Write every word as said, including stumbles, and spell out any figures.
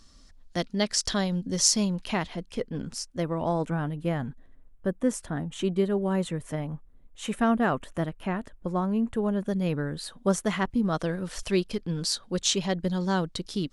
That next time this same cat had kittens, they were all drowned again. But this time she did a wiser thing. She found out that a cat belonging to one of the neighbors was the happy mother of three kittens which she had been allowed to keep.